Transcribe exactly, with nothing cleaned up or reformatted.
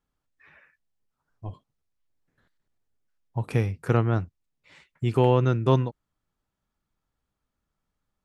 어, 오케이. 그러면 이거는 넌